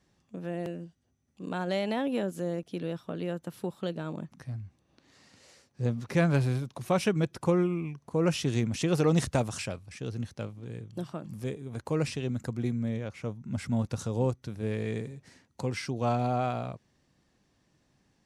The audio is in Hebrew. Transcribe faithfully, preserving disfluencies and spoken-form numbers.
ומעלה אנרגיה, זה כאילו יכול להיות הפוך לגמרי. כן. זה, כן, זו תקופה שבאמת כל, כל השירים, השיר הזה לא נכתב עכשיו, השיר הזה נכתב... נכון. ו, וכל השירים מקבלים עכשיו משמעות אחרות, וכל שורה